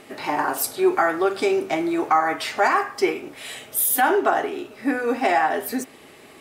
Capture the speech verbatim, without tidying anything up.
past, you are looking and you are attracting somebody who has who's